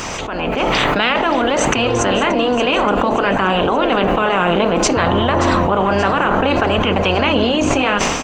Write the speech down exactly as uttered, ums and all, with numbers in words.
பண்ணிவிட்டு மேலே உள்ள ஸ்கேல்ஸ் எல்லாம் நீங்களே ஒரு கோகோனட் ஆயிலோ இல்லை வெண்பாலை ஆயிலோ வச்சு நல்லா ஒரு ஒன் ஹவர் அப்ளை பண்ணிட்டு எடுத்தீங்கன்னா ஈஸியாக